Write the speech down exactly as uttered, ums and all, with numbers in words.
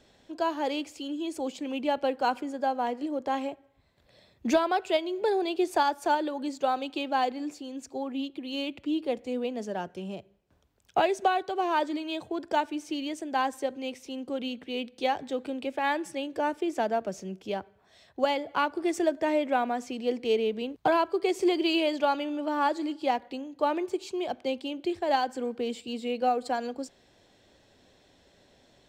उनका हर एक सीन ही social media पर काफ़ी ज़्यादा वायरल होता है। ड्रामा ट्रेंडिंग पर होने के साथ साथ लोग इस ड्रामे के वायरल सीन्स को रिक्रिएट भी करते हुए नजर आते हैं और इस बार तो वहाज अली ने खुद काफ़ी सीरियस अंदाज से अपने एक सीन को रिक्रिएट किया जो कि उनके फैंस ने काफ़ी ज़्यादा पसंद किया। वेल well, आपको कैसा लगता है ड्रामा सीरियल तेरे बिन और आपको कैसी लग रही है इस ड्रामे में वहाज अली की एक्टिंग? कमेंट सेक्शन में अपने कीमती ख्यालात ज़रूर पेश कीजिएगा और चैनल को